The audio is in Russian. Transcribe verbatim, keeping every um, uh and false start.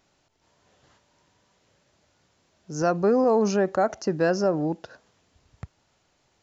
забыла уже как тебя зовут